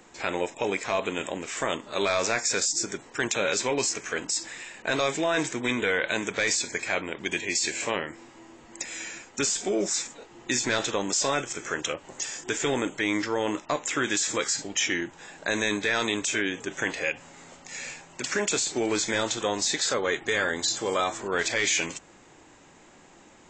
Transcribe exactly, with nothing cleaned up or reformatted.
panel of polycarbonate on the front allows access to the printer as well as the prints, and I've lined the window and the base of the cabinet with adhesive foam. The spool is mounted on the side of the printer, the filament being drawn up through this flexible tube and then down into the print head. The printer spool is mounted on six oh eight bearings to allow for rotation.